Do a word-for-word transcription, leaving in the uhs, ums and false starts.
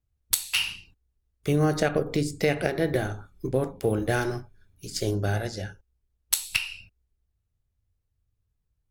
Piny ocako tic tek adada bot pol dano i ceng baraca.